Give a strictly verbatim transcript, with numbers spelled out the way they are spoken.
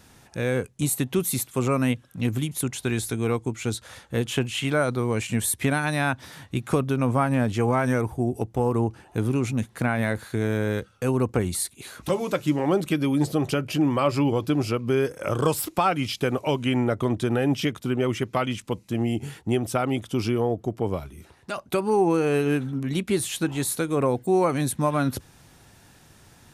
instytucji stworzonej w lipcu czterdziestego roku przez Churchilla do właśnie wspierania i koordynowania działania ruchu oporu w różnych krajach europejskich. To był taki moment, kiedy Winston Churchill marzył o tym, żeby rozpalić ten ogień na kontynencie, który miał się palić pod tymi Niemcami, którzy ją okupowali. No, to był lipiec czterdziestego roku, a więc moment